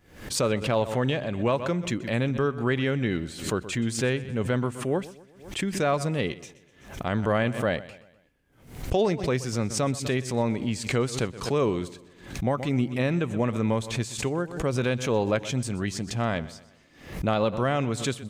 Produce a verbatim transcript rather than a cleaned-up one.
Southern California, and welcome to Annenberg Radio News for Tuesday, November fourth, two thousand eight. I'm Brian Frank. Polling places in some states along the East Coast have closed, marking the end of one of the most historic presidential elections in recent times. Nyla Brown was just